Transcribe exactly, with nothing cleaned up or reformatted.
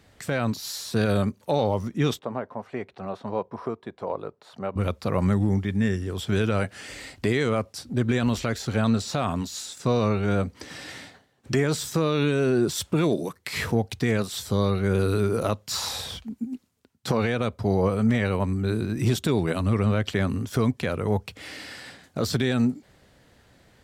konsekvens av just de här konflikterna som var på sjuttiotalet, som jag berättade om med Wounded Knee och så vidare, det är ju att det blir någon slags renässans för dels för språk och dels för att ta reda på mer om historien, hur den verkligen funkade. Och alltså det är en